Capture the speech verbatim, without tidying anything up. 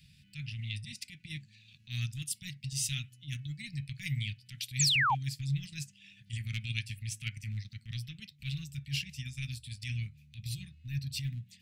Также у меня есть десять копеек, а двадцать пять, пятьдесят и одна гривны пока нет. Так что если у кого есть возможность, или вы работаете в местах, где можно такое раздобыть, пожалуйста, пишите, я с радостью сделаю обзор на эту тему.